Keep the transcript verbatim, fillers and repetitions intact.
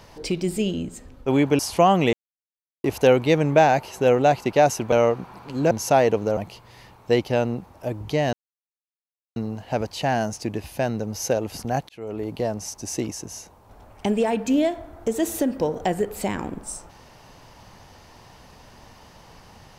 to disease. We believe strongly if they're given back their lactic acid by our left side of their neck, they can again have a chance to defend themselves naturally against diseases. And the idea is as simple as it sounds.